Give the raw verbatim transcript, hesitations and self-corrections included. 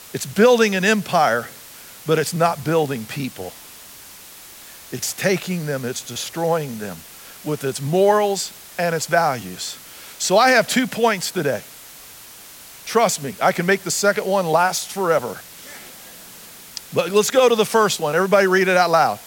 It's building an empire, but it's not building people. It's taking them, it's destroying them with its morals and its values. So I have two points today. Trust me, I can make the second one last forever. But let's go to the first one. Everybody read it out loud.